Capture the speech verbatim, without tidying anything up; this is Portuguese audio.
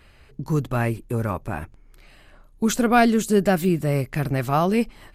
Goodbye Europa. Os trabalhos de Davide Carnevale